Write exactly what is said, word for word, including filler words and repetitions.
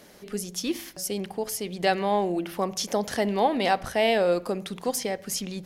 Positif. C'est une course évidemment où il faut un petit entraînement, mais après, euh, comme toute course, il y a la possibilité